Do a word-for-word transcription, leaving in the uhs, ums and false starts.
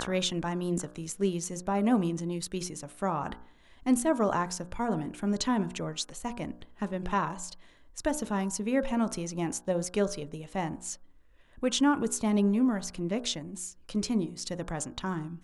alteration by means of these leaves is by no means a new species of fraud, and several Acts of Parliament from the time of George the Second have been passed, specifying severe penalties against those guilty of the offence, which, notwithstanding numerous convictions, continues to the present time.